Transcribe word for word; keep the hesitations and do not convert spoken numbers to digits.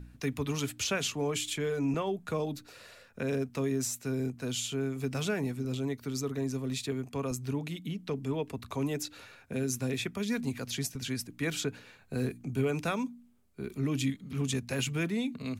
tej podróży w przeszłość. No Code to jest też wydarzenie, wydarzenie, które zorganizowaliście po raz drugi i to było pod koniec, zdaje się, października, trzydziesty trzydziesty pierwszy. Byłem tam. Ludzi, ludzie też byli.